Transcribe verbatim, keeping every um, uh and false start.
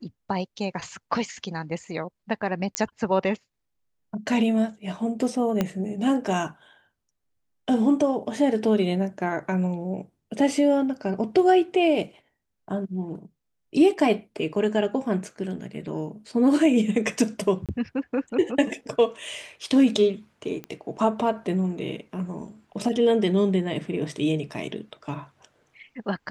いっぱい系がすっごい好きなんですよ。だからめっちゃツボです。わかります。いや、本当そうですね。なんか、あ、本当おっしゃる通りで、なんか、あの、私はなんか、夫がいて、あの、家帰ってこれからご飯作るんだけど、その前になんかちょっと、なんかこう、一息って言って、こう、パッパって飲んで、あの、お酒なんて飲んでないふりをして家に帰るとか、わ